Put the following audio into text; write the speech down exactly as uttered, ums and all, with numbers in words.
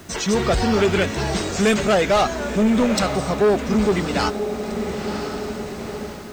지옥 같은 노래들은 글렌 프라이가 공동 작곡하고 부른 곡입니다.